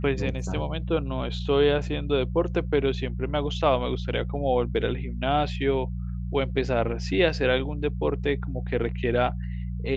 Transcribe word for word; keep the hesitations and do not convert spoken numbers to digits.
Pues en este Exacto. momento no estoy haciendo deporte, pero siempre me ha gustado. Me gustaría como volver al gimnasio o empezar, sí, a hacer algún deporte como que requiera